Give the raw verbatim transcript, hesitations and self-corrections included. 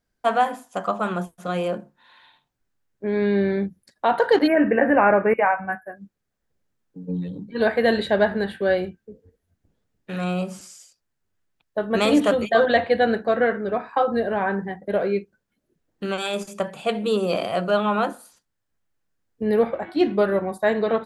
شبه الثقافة المصرية. امم اعتقد هي البلاد العربية عامة، مم. هي الوحيدة اللي شبهنا شوية. ماشي. طب ما تيجي ماشي طب نشوف ايه. دولة كده نقرر نروحها ونقرا عنها، ايه رأيك؟ ماشي طب تحبي برا مصر؟ نروح اكيد بره مصر، تعالي نجرب